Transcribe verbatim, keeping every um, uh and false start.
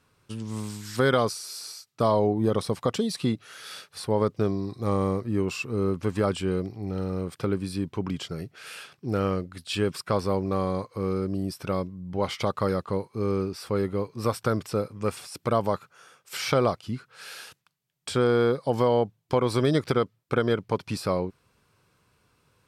wyraz dał Jarosław Kaczyński w sławetnym już wywiadzie w telewizji publicznej, gdzie wskazał na ministra Błaszczaka jako swojego zastępcę we sprawach wszelakich. Czy owe porozumienie, które premier podpisał,